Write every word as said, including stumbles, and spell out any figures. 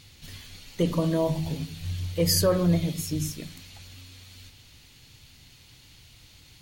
Te conozco. Es solo un ejercicio.